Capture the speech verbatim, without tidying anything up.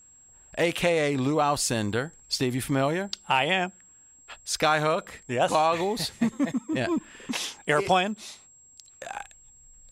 a k a. Lou Alcindor. Steve, you familiar? I am. Skyhook. Yes. Goggles. Yeah. Airplane. It,